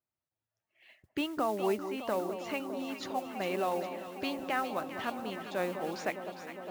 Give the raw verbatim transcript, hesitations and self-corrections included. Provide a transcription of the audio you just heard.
邊個會知道青衣涌美路邊間雲吞麵最好食